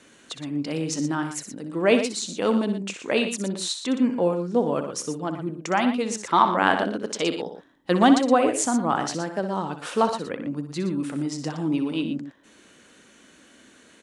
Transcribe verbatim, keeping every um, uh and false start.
During days and nights when the greatest yeoman, tradesman, student, or lord was the one who drank his comrade under the table, and went away at sunrise like a lark fluttering with dew from his downy wing.